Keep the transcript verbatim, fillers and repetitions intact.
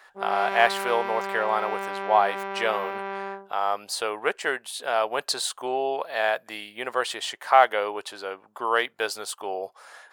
uh, Asheville, North Carolina with his wife, Joan. Um, so Richards uh, went to school at the University of Chicago, which is a great business school.